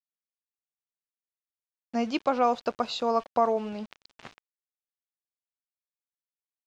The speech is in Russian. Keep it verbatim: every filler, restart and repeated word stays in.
найди пожалуйста поселок паромный